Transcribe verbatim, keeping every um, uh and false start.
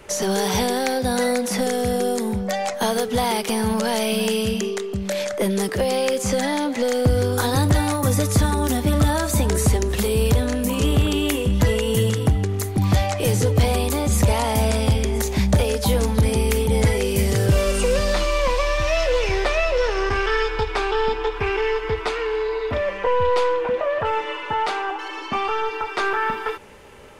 So I held on to all the black and white, then the gray turned blue. All I know was the tone of your love sings simply to me. Here's the painted skies, they drew me to you.